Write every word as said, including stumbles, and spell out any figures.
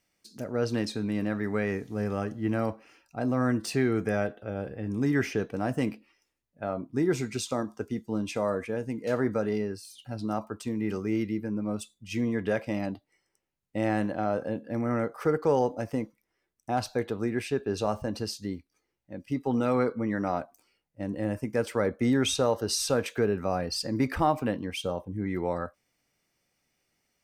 That resonates with me in every way, Layla. You know, I learned too that uh, in leadership, and I think um, leaders are just aren't the people in charge. I think everybody is has an opportunity to lead, even the most junior deckhand. And uh, and, and when a critical, I think, aspect of leadership is authenticity, and people know it when you're not. And and I think that's right. Be yourself is such good advice, and be confident in yourself and who you are.